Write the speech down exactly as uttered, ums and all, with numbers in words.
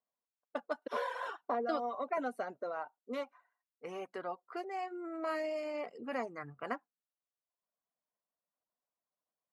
あでもの、岡野さんとはね、えっと、ろくねんまえぐらいなのかな。